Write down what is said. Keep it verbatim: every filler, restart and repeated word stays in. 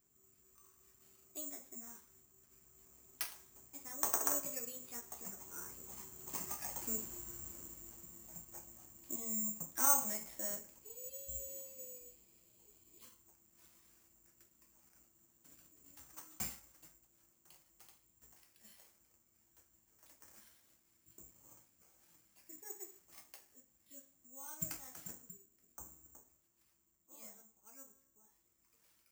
I think that's enough. And now we're going to reach up to her body. Hmm. Hmm. I'll mix it.